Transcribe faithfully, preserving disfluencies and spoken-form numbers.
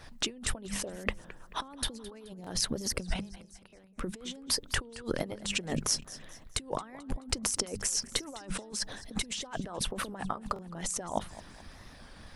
June twenty-third. Hans was awaiting us with his companions, carrying provisions, tools, and instruments. Two iron-pointed sticks, two rifles, and two shot belts were for my uncle and myself.